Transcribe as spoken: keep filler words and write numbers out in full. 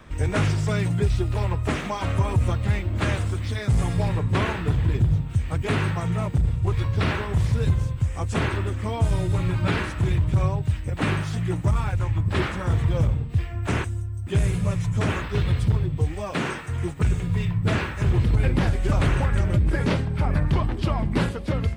And that's the same bitch that wanna fuck my bros. I can't pass the chance, I wanna burn this bitch. I gave her my number with the code oh six. I told her to call when the nights get cold, and maybe she could ride on the good times go. Game much colder than the twenty below. Was ready to be back and was ready to go. One of the things, how the fuck y'all make it to the